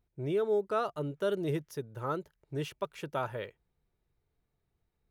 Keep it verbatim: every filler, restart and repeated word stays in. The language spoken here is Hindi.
नियमों का अंतर्निहित सिद्धांत निष्पक्षता है।